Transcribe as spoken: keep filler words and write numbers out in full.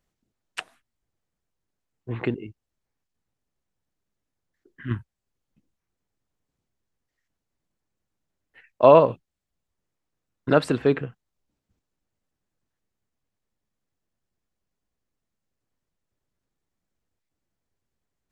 ممكن ايه؟ اه، نفس الفكرة.